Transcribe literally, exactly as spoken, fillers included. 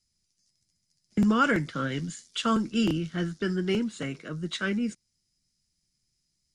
In modern times, Chang'e has been the namesake of the Chinese.